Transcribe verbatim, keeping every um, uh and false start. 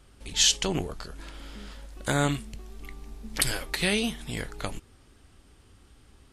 A stoneworker. Um, Oké, okay, hier kan